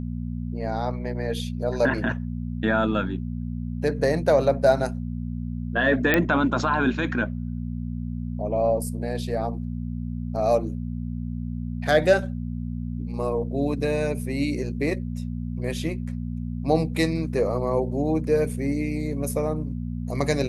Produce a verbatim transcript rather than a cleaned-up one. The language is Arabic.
يا عم ماشي، يلا بينا. يلا بينا. تبدأ انت ولا أبدأ انا؟ لا، ابدأ انت، ما انت صاحب الفكرة. خلاص ماشي يا عم. هقول حاجة موجودة في البيت. ماشي. ممكن تبقى موجودة في مثلا أماكن